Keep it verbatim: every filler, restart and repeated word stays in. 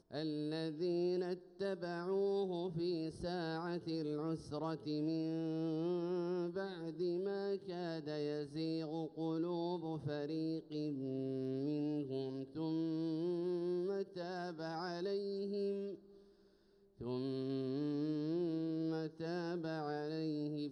الذين اتبعوه في ساعة العسرة من بعد ما كاد يزيغ قلوب فريق منهم ثم تاب عليهم ثم تاب عليهم